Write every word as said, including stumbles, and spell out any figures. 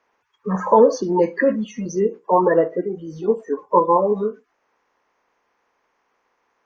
En France, il n'est que diffusé en à la télévision sur Orange.